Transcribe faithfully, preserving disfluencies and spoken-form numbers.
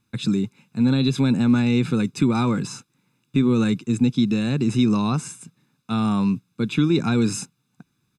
actually. And then I just went M I A for like two hours. People were like, is Nikki dead? Is he lost? Um, but truly, I was